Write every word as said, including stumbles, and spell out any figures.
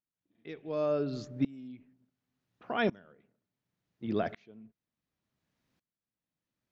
It was the primary election